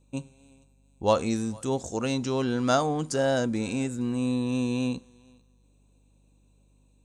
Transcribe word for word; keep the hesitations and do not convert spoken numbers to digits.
وإذ تخرج الموتى بإذني